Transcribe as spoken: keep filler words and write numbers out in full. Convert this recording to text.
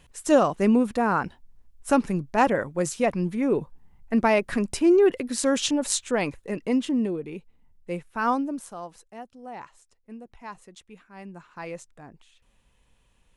Still, they moved on. Something better was yet in view, and by a continued exertion of strength and ingenuity, they found themselves at last in the passage behind the highest bench.